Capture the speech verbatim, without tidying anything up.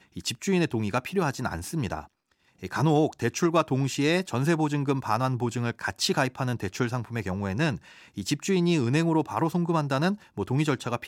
이 집주인의 동의가 필요하진 않습니다. 간혹 대출과 동시에 전세보증금 반환 보증을 같이 가입하는 대출 상품의 경우에는 이 집주인이 은행으로 바로 송금한다는 뭐 동의 절차가